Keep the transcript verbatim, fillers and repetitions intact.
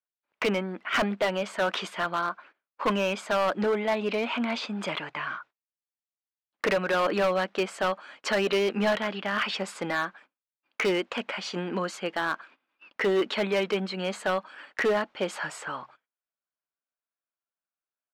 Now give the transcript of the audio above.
그는 함 땅에서 기사와 홍해에서 놀랄 일을 행하신 자로다. 그러므로 여호와께서 저희를 멸하리라 하셨으나 그 택하신 모세가 그 결렬된 중에서 그 앞에 서서